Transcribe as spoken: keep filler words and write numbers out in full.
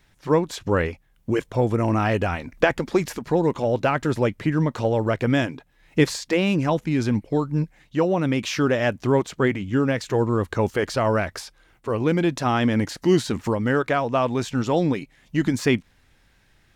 throat spray with povidone iodine. That completes the protocol doctors like Peter McCullough recommend. If staying healthy is important, you'll want to make sure to add throat spray to your next order of Cofix R X. For a limited time and exclusive for America Out Loud listeners only, you can save